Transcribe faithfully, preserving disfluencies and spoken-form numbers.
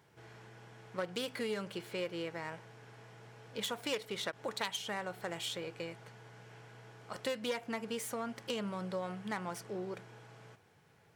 vagy béküljön ki férjével, és a férfi se bocsássa el a feleségét. A többieknek viszont én mondom, nem az Úr.